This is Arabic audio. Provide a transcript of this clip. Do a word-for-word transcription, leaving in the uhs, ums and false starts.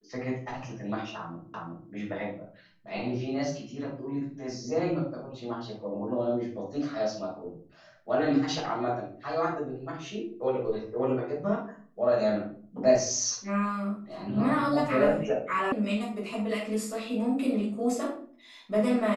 فكره اكله المحشي عامه عامة مش بحبها. مع ان في ناس كتيره بتقول لي انت ازاي ما بتاكلش محشي كرنب؟ بقول لهم انا مش بطيق حاجه اسمها كرنب. وانا المحاشي عامه حاجه واحده بالمحشي هو اللي كويس، هو اللي بحبها، ورق العنب بس. اه. يعني طب ما انا اقول لك على فكره، على بما انك بتحب الاكل الصحي، ممكن الكوسه بدل ما